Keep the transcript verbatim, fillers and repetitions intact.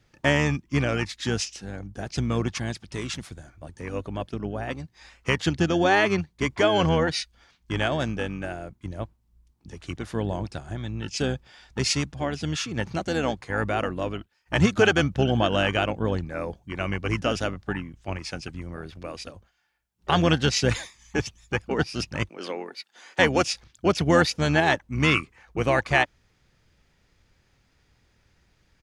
And, you know, it's just, uh, that's a mode of transportation for them. Like, they hook them up to the wagon, hitch them to the wagon, get going, horse, you know, and then, uh, you know, they keep it for a long time, and it's a, they see it part of the machine. It's not that they don't care about or love it. And he could have been pulling my leg. I don't really know, you know what I mean? But he does have a pretty funny sense of humor as well. So I'm going to just say the horse's name was Horse. Hey, what's, what's worse than that? Me with our cat.